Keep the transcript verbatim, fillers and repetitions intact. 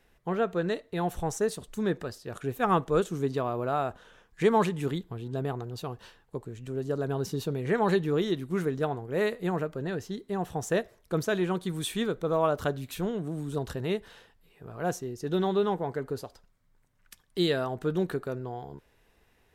en japonais et en français sur tous mes posts. C'est-à-dire que je vais faire un post où je vais dire, ah, voilà, j'ai mangé du riz. Moi, j'ai dit de la merde, hein, bien sûr. Quoique, je dois dire de la merde aussi, bien sûr, mais j'ai mangé du riz, et du coup, je vais le dire en anglais, et en japonais aussi, et en français. Comme ça, les gens qui vous suivent peuvent avoir la traduction, vous vous entraînez. Et ben voilà, c'est, c'est donnant-donnant, quoi, en quelque sorte. Et euh, on peut donc, comme dans...